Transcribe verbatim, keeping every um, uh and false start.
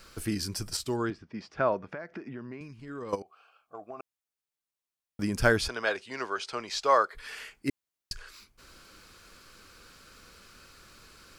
and to the stories that these tell. The fact that your main hero, or one of the entire cinematic universe, Tony Stark, is